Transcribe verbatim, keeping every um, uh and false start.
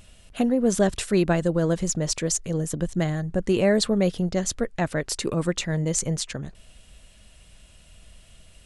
Henry was left free by the will of his mistress, Elizabeth Mann, but the heirs were making desperate efforts to overturn this instrument.